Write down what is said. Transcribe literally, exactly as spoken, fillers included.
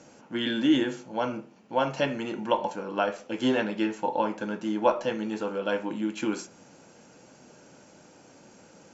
relive one one ten minute block of your life again and again for all eternity, what ten minutes of your life would you choose?